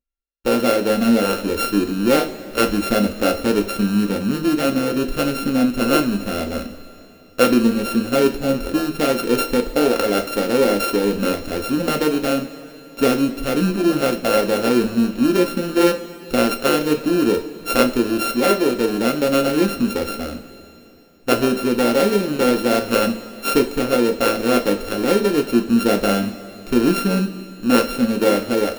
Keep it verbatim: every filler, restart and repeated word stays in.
سرگردانای اهل سوریه و دوستان سرتر چینی رو می‌دیدن و رودخانشون امتحان می‌کردن و بیلونشین‌های تندخون که از استبقا و علفزارای آسیای مرکزی اومده بودن جدیدترین گروه از برادرهای موگورشون رو که از قرن دور سمت روسیه برده بودن به نمایش می‌ذاشتن و حجره‌دارای این بازار هم سکه‌های براق طلایی به وجود می‌زدن که روشون نقشه‌نگارهای